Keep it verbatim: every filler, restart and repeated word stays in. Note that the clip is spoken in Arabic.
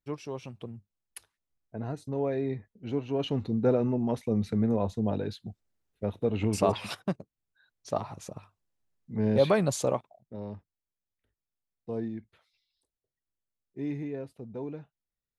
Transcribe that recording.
جورج واشنطن. انا حاسس ان هو ايه جورج واشنطن ده لانهم اصلا مسمين العاصمه على اسمه، فاختار جورج واشنطن. صح. صح صح. هي ماشي. باينة الصراحة. اه طيب، ايه هي يا اسطى الدوله